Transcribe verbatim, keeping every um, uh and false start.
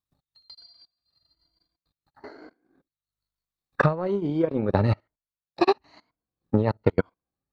かわいいイヤリングだね。え？似合ってるよ。